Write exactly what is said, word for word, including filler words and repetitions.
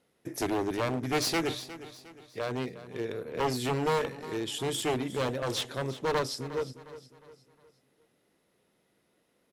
ettiriyordur. Yani bir de şeydir, yani e, ez cümle e, şunu söyleyeyim, yani alışkanlıklar aslında